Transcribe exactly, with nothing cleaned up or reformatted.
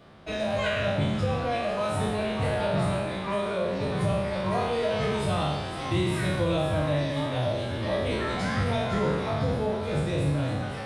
di sekolah pada indah ini. Oke, ini radio, aku fokus dia sebenarnya.